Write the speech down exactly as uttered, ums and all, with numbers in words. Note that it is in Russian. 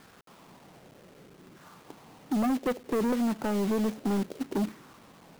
Мы перспективно появились мультики.